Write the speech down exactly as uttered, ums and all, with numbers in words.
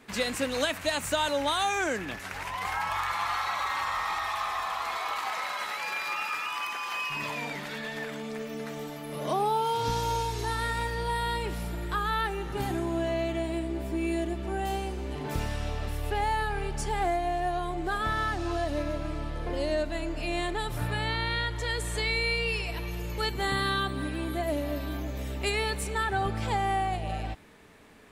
Jensen left outside alone. All my life I've been waiting for you to bring a fairy tale my way, living in a fantasy without meaning. It's not okay.